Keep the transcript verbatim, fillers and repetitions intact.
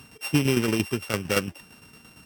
two new releases have done